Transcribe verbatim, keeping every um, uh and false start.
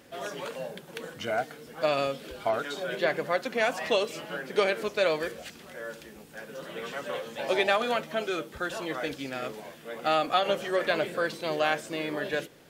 Jack. Uh, Hearts. Jack of Hearts. Okay, that's close. So go ahead, flip that over. Okay, now we want to come to the person you're thinking of. Um, I don't know if you wrote down a first and a last name or just